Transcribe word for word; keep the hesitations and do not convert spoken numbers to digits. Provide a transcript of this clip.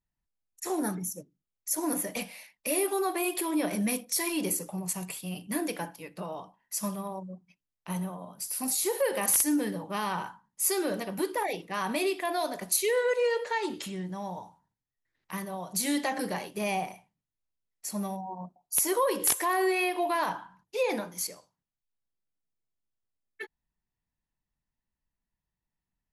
そうなんですよ。そうなんですよ。え、英語の勉強には、え、めっちゃいいです、この作品。なんでかっていうと、その、あの、その主婦が住むのが、住む、なんか舞台がアメリカのなんか中流階級の、あの、住宅街で、その、すごい使う英語が綺麗なんですよ。